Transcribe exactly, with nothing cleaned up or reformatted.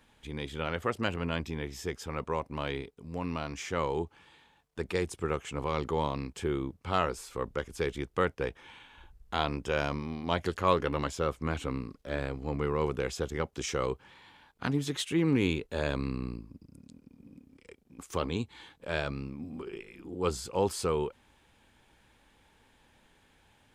nineteen eighty-nine. I first met him in nineteen eighty-six when I brought my one-man show, the Gates production of I'll Go On, to Paris for Beckett's eightieth birthday. And um, Michael Colgan and myself met him uh, when we were over there setting up the show. And he was extremely um, funny, um, was also